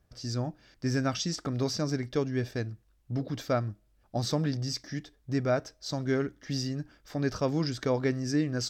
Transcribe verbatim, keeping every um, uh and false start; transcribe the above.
partisans, des anarchistes comme d'anciens électeurs du F N. Beaucoup de femmes. Ensemble, ils discutent, débattent, s'engueulent, cuisinent, font des travaux jusqu'à organiser une assemblée